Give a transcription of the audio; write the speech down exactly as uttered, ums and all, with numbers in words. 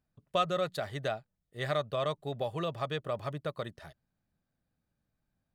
ଉତ୍ପାଦର ଚାହିଦା ଏହାର ଦରକୁ ବହୁଳ ଭାବେ ପ୍ରଭାବିତ କରିଥାଏ ।